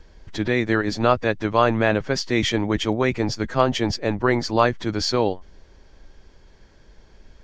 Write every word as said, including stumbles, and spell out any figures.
today there is not that divine manifestation which awakens the conscience and brings life to the soul.